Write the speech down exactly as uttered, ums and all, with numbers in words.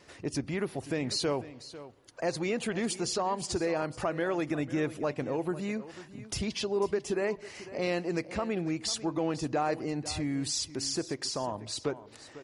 It's a beautiful thing. So as we introduce the Psalms today, I'm primarily going to give like an overview, teach a little bit today, and in the coming weeks, we're going to dive into specific Psalms. But